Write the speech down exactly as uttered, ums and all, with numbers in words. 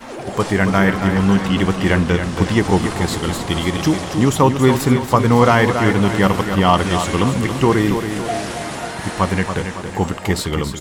മുപ്പത്തിരണ്ടായിരത്തി മുന്നൂറ്റി ഇരുപത്തിരണ്ട് പുതിയ കോവിഡ് കേസുകൾ സ്ഥിരീകരിച്ചു. ന്യൂ സൗത്ത് വെയിൽസിൽ പതിനോരായിരത്തി എഴുന്നൂറ്റി അറുപത്തിയാറ് കേസുകളും വിക്ടോറിയയിൽ പതിനെട്ട് കോവിഡ് കേസുകളും